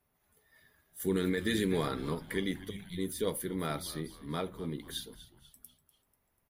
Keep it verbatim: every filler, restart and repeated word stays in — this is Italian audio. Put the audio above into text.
Fu nel medesimo anno che Litton iniziò a firmarsi Malcolm X.